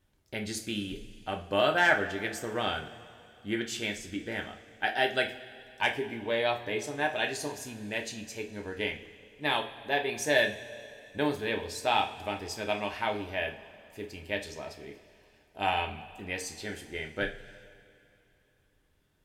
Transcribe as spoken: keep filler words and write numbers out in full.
and just be above average against the run, you have a chance to beat Bama. I, I like I could be way off base on that, but I just don't see Mechie taking over a game. Now, that being said, no one's been able to stop Devontae Smith. I don't know how he had fifteen catches last week um, in the S E C championship game, but